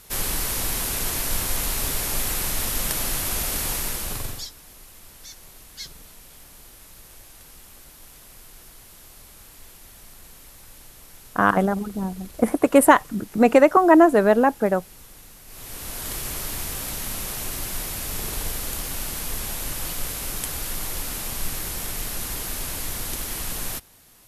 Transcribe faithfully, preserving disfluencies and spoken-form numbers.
Ay, la morada. Es que esa, me quedé con ganas de verla, pero